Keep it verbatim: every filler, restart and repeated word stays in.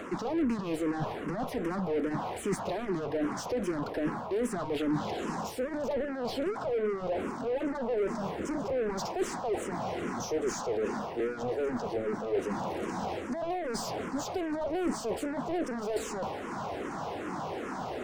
Светлана Березина, двадцать два года, сестра Олега, студентка, и замужем. Сегодня довольно широкого мира, наверное, будет. Терпение, может, хочешь пойти? Шутишь, что ли? Я не хожу к таким мероприятиям. Да, Леш, ну что, не волнуется, темнота это не за счет.